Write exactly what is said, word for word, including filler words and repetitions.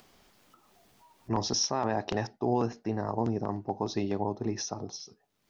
No se sabe a quién estuvo destinado ni tampoco si llegó a utilizarse.